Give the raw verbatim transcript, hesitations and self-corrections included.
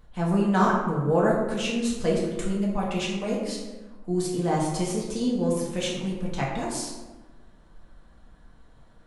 Have we not the water cushions placed between the partition breaks, whose elasticity will sufficiently protect us?